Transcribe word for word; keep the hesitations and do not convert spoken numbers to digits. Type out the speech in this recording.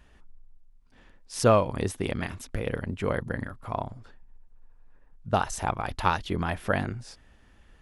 So is the emancipator and joy-bringer called. Thus have I taught you, my friends,